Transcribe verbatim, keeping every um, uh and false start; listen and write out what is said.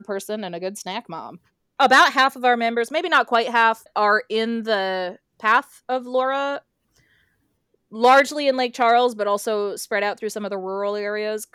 person and a good snack mom. About half of our members, maybe not quite half, are in the path of Laura, largely in Lake Charles, but also spread out through some of the rural areas.